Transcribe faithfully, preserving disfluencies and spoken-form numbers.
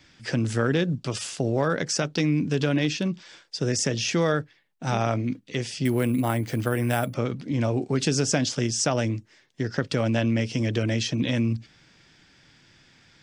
converted before accepting the donation. So they said, sure, um, if you wouldn't mind converting that, but, you know, which is essentially selling your crypto and then making a donation in